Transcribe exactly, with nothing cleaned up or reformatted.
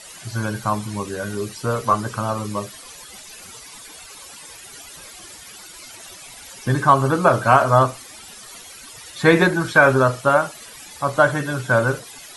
Bu sefer de kandırmadı yani. Yoksa ben de kanardım bak. Seni kandırırlar. Rahat. Şey de demişlerdir hatta. Hatta şey demişlerdir.